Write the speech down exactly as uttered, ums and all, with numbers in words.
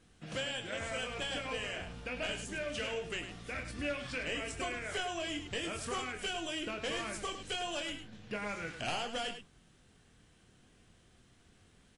Bad, yeah, that's that there. That, that's that's Jovi. That's music. It's right from there. Philly. It's that's from right. Philly. That's it's right. from Philly. Got it. All right.